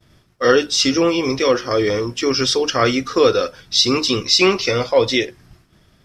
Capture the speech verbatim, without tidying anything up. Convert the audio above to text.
而其中一名调查员就是搜查一课的刑警新田浩介。